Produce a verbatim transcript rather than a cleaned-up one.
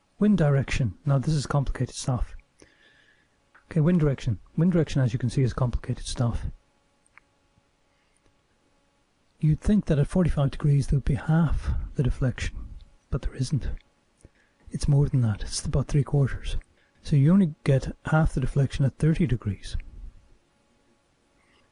Wind direction. Now this is complicated stuff. Okay, wind direction. Wind direction, as you can see, is complicated stuff. You'd think that at forty-five degrees there would be half the deflection, but there isn't. It's more than that. It's about three quarters. So you only get half the deflection at thirty degrees.